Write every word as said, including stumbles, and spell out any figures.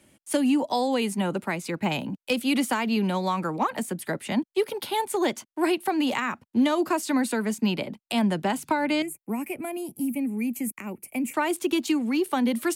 so you always know the price you're paying. If you decide you no longer want a subscription, you can cancel it right from the app. No customer service needed. And the best part is, Rocket Money even reaches out and tries to get you refunded for